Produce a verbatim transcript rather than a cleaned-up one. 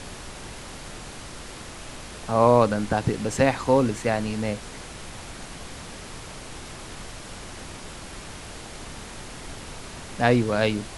اه، ده انت هتبقى سايح خالص يعني هناك. ايوه، ايوه.